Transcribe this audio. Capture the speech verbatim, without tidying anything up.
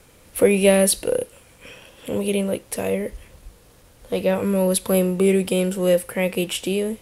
for you guys, but I'm getting like tired. Like I'm always playing video games with Crank H D,